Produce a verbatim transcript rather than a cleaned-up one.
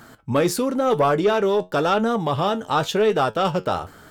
મૈસૂરના વાડિયારો કલાના મહાન આશ્રયદાતા હતા.